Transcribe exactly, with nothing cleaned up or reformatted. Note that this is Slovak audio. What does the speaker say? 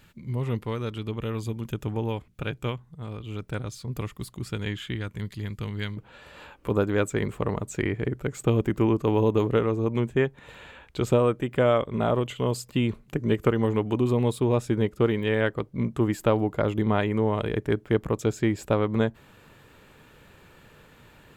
Môžem povedať, že dobré rozhodnutie to bolo preto, že teraz som trošku skúsenejší a tým klientom viem podať viacej informácií. Hej. Tak z toho titulu to bolo dobré rozhodnutie. Čo sa ale týka náročnosti, tak niektorí možno budú so mnou súhlasiť, niektorí nie. Ako tú výstavbu každý má inú a aj tie, tie procesy stavebné.